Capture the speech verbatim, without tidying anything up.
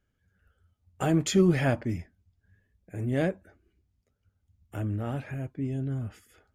I'm too happy, and yet I'm not happy enough.